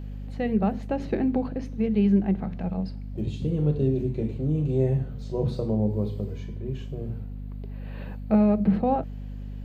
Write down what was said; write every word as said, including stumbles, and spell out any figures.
was das für ein Buch ist, wir lesen einfach daraus. Перед чтением этой великой книги, слов самого Господа Шри Кришны, uh, bevor